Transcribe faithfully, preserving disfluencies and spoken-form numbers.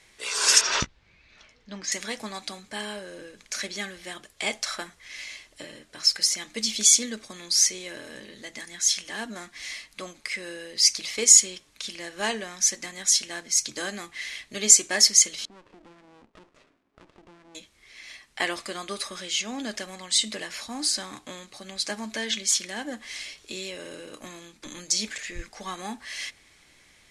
Donc c'est vrai qu'on n'entend pas euh, très bien le verbe être, euh, parce que c'est un peu difficile de prononcer euh, la dernière syllabe. Donc euh, ce qu'il fait, c'est qu'il avale hein, cette dernière syllabe, et ce qu'il donne, ne laissez pas ce selfie. Alors que dans d'autres régions, notamment dans le sud de la France, on prononce davantage les syllabes et euh, on, on dit plus couramment